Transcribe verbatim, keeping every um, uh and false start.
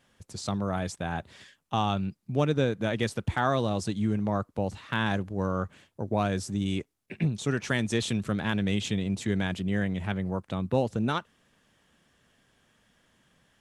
to summarize that. Um, one of the, the, I guess, the parallels that you and Mark both had were, or was the sort of transition from animation into Imagineering and having worked on both, and not